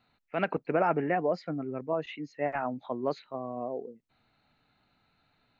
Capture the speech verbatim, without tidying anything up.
فانا كنت بلعب اللعبه اصلا ال اربعة وعشرين ساعه ومخلصها و...